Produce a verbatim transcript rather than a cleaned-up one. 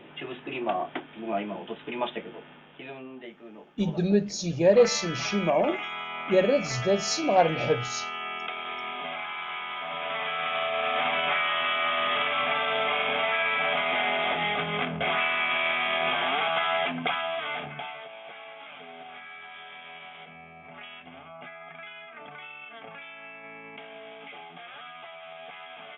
Iddem-d si gar-asen Cimɛun, yerra-d sdat-sen ɣer lḥebs.